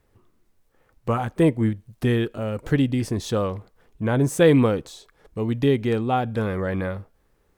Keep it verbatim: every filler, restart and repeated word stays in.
But I think we did a pretty decent show. And I didn't say much, but we did get a lot done right now.